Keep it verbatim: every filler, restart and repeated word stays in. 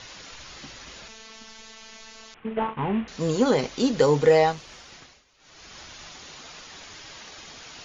Милая и добрая.